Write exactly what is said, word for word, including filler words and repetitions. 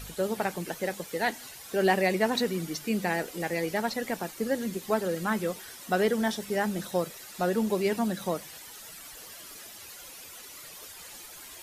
sobre todo para complacer a Cospedal, pero la realidad va a ser bien distinta. La realidad va a ser que a partir del veinticuatro de mayo va a haber una sociedad mejor, va a haber un gobierno mejor.